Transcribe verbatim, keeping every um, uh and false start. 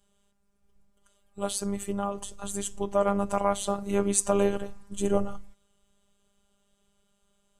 Les semifinals es disputaren a Terrassa i a Vistalegre, Girona.